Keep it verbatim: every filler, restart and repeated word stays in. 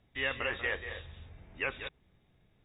И образец. Я